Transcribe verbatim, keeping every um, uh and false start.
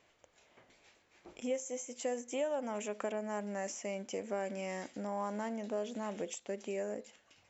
Если сейчас сделана уже коронарное сентирование, но она не должна быть, что делать?